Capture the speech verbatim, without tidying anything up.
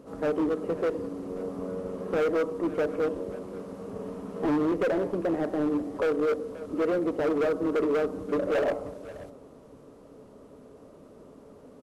Friday the ticket, Friday two chapters, and he said anything can happen because during which I was, nobody was